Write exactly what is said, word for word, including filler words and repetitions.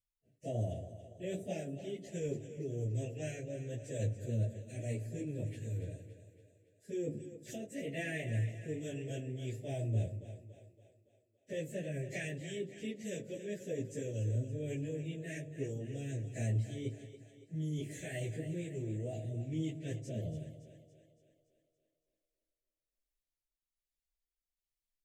ก็ด้วยความที่เธอกลัวมากๆว่ามันจะเกิดอะไรขึ้นกับเธอคือเข้าใจได้นะคือมันมันมีความแบบเป็นสถานการณ์ที่ที่เธอก็ไม่เคยเจอแล้วเป็นเรื่องที่น่ากลัวมากการที่มีใครก็ไม่รู้ว่าเอามีดมาจ่อ